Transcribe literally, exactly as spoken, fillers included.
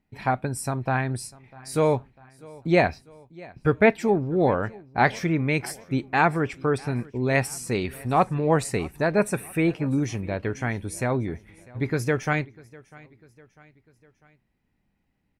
It happens sometimes. So yes, perpetual war actually makes the average person less safe, not more safe. That that's a fake illusion that they're trying to sell you, because they're trying